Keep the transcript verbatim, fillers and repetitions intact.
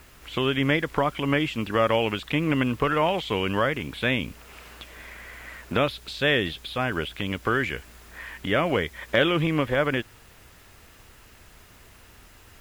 so that he made a proclamation throughout all of his kingdom and put it also in writing, saying, Thus says Cyrus, king of Persia, Yahweh, Elohim of heaven,